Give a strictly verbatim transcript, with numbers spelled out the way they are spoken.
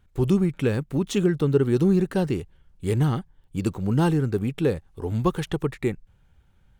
புது வீட்ல பூச்சிகள் தொந்தரவு எதுவும் இருக்காதே, ஏன்னா இதுக்கு முன்னால இருந்த வீட்ல ரொம்ப கஷ்டப்பட்டுட்டேன்.